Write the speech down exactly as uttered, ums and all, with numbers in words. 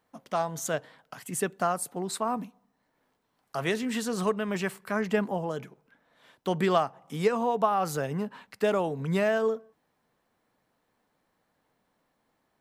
A ptám se a chci se ptát spolu s vámi. A věřím, že se shodneme, že v každém ohledu to byla jeho bázeň, kterou měl